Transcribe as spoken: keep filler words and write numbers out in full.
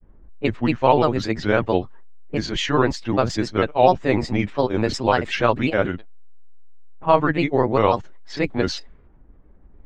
If we follow his example, his assurance to us is that all things needful in this life shall be added. Poverty or wealth, sickness,